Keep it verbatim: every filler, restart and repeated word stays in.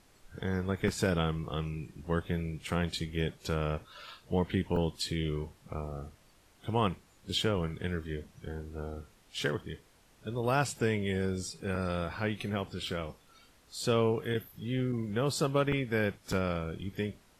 And like I said, I'm I'm working, trying to get uh, more people to uh, come on the show and interview and uh, share with you. And the last thing is uh, how you can help the show. So if you know somebody that uh, you think